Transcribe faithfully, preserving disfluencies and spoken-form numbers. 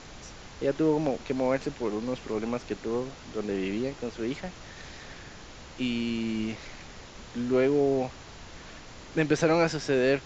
Ella tuvo como que moverse por unos problemas que tuvo donde vivía con su hija. Y luego empezaron a suceder